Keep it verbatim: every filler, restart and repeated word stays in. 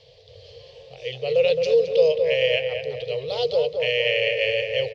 Il valore aggiunto è appunto da un lato è, è